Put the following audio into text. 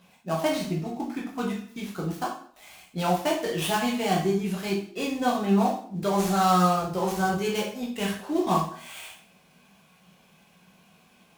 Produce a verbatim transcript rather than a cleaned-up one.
Mais en fait, j'étais beaucoup plus productive comme ça. Et en fait, j'arrivais à délivrer énormément dans un, dans un délai hyper court.